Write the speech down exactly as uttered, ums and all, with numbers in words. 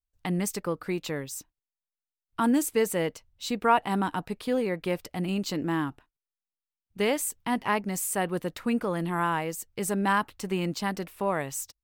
and mystical creatures. On this visit, she brought Emma a peculiar gift, an ancient map. This, Aunt Agnes said with a twinkle in her eyes, is a map to the enchanted forest.